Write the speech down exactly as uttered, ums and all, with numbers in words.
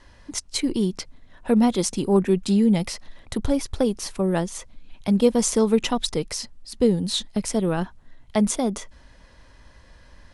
To eat, Her Majesty ordered the eunuchs to place plates for us, and give us silver chopsticks, spoons, et cetera, and said,